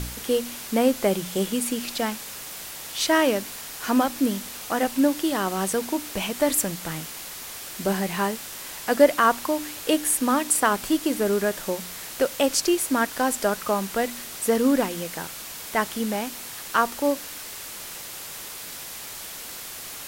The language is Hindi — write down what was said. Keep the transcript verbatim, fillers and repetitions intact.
के नए तरीके ही सीख जाएं। शायद हम अपनी और अपनों की आवाज़ों को बेहतर सुन पाएं। बहरहाल, अगर आपको एक स्मार्ट साथी की ज़रूरत हो तो H T Smartcast dot com पर ज़रूर आइएगा, ताकि मैं आपको